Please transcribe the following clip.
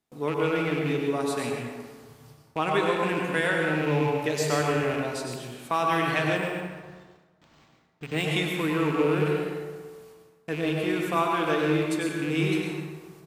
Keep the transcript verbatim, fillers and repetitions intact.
Lord willing, it will be a blessing. Why don't we open in prayer and then we'll get started in our message. Father in heaven, we thank you for your word. I thank you, Father, that you took me